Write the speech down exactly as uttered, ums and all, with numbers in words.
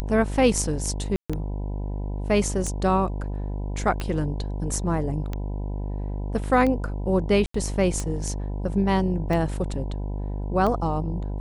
There are faces, too. Faces dark, truculent, and smiling. The frank, audacious faces of men barefooted, well-armed,